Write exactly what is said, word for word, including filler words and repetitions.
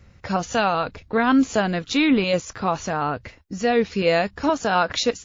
Cossack, grandson of Julius Cossack, Zofia Cossack.